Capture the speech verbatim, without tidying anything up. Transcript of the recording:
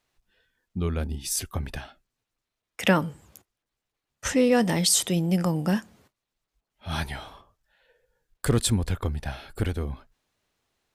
논란이 있을 겁니다. 그럼 풀려날 수도 있는 건가? 아니요. 그렇지 못할 겁니다. 그래도